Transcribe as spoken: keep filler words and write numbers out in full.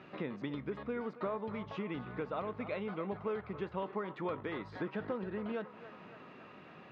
Meaning this player was probably cheating because I don't think any normal player could just teleport into a base. They kept on hitting me on